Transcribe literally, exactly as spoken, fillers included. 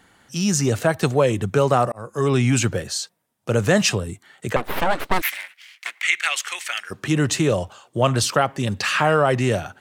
easy, effective way to build out our early user base. But eventually, it got so expensive that PayPal's co-founder, Peter Thiel, wanted to scrap the entire idea